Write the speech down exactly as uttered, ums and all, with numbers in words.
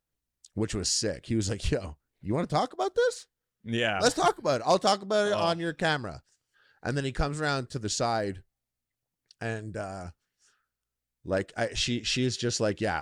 which was sick. He was like, yo, you want to talk about this? Yeah. Let's talk about it. I'll talk about it oh. on your camera. And then he comes around to the side and uh, like I, she, she is just like, yeah,